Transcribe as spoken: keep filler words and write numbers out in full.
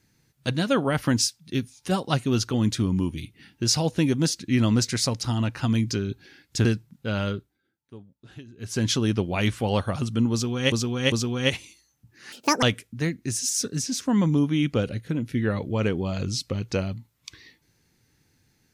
Another reference, it felt like it was going to a movie. This whole thing of Mister you know, Mister Sultana coming to to uh, the essentially the wife while her husband was away was away was away. Like there is this is this from a movie, but I couldn't figure out what it was. But uh,